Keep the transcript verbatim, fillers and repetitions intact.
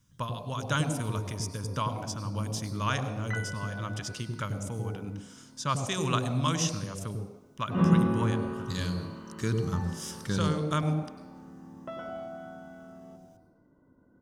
But what I don't feel like is there's darkness and I won't see light. I know there's light and I just keep going forward. And so I feel like emotionally, I feel like pretty buoyant. Yeah, good man. Good. So um,